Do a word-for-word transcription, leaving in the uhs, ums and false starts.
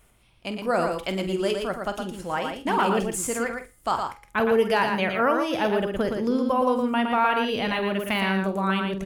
and groped and then be late for a fucking flight? No, I would consider it fuck. I would have gotten there early. I would have put lube all over my body, and I would have found the line with